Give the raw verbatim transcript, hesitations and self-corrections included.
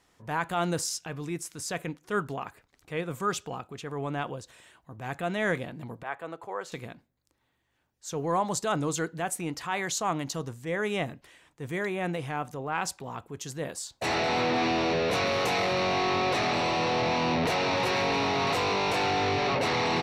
Back on this, I believe it's the second, third block, okay? The verse block, whichever one that was. We're back on there again, then we're back on the chorus again. So we're almost done. Those are that's the entire song until the very end. The very end, they have the last block, which is this.